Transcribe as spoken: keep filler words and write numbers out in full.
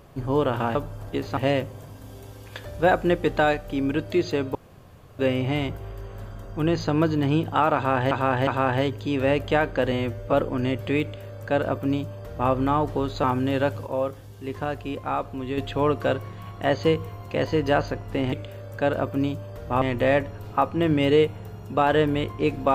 हो रहा है। अब ऐसा है, वह अपने पिता की मृत्यु से गए हैं। उन्हें समझ नहीं आ रहा है, रहा है, रहा है कि वह क्या करें, पर उन्हें ट्वीट कर अपनी भावनाओं को सामने रख और लिखा कि आप मुझे छोड़कर ऐसे कैसे जा सकते हैं। कर अपनी भावनाएं, डैड आपने मेरे बारे में एक बात